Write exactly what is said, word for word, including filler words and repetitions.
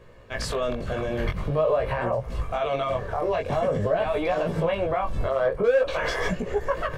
Next one, and then you... But like how? I don't know. I'm like out of breath. Yo, you gotta swing, bro. All right.